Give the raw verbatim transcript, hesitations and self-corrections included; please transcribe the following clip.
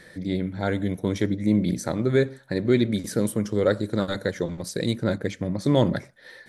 diyeyim, her gün konuşabildiğim bir insandı ve hani böyle bir insanın sonuç olarak yakın arkadaş olması, en yakın arkadaşım olması normal.